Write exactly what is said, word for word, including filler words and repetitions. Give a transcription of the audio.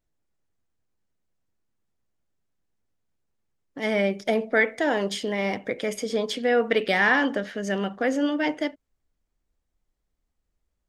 É, é importante, né? Porque se a gente vê obrigado a fazer uma coisa, não vai ter